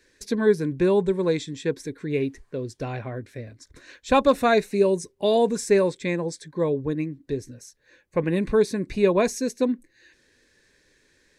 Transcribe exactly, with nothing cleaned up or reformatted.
customers and build the relationships that create those diehard fans. Shopify fields all the sales channels to grow winning business. From an in-person P O S system